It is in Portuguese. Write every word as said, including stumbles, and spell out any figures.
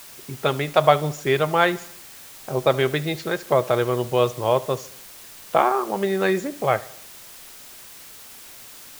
E também tá bagunceira, mas ela tá bem obediente na escola, tá levando boas notas. Tá uma menina exemplar.